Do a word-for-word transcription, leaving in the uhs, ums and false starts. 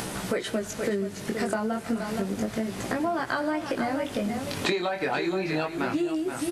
which was food, because I love my food, I did. And well, I, I like it now again. Do you like it? Are you eating up now? Yes.